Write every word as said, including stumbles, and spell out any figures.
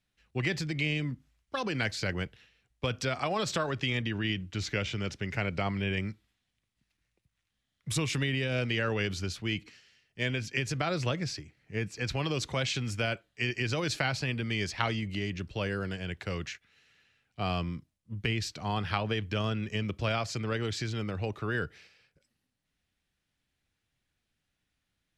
We'll get to the game probably next segment, but uh, I want to start with the Andy Reid discussion that's been kind of dominating social media and the airwaves this week. And it's it's about his legacy. It's it's one of those questions that is always fascinating to me, is how you gauge a player and a, and a coach um, based on how they've done in the playoffs and the regular season in their whole career.